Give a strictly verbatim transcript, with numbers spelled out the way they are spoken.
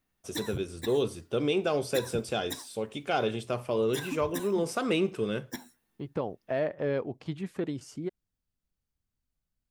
sessenta vezes doze, também dá uns setecentos reais. Só que, cara, a gente tá falando de jogos do lançamento, né? Então, é, é o que diferencia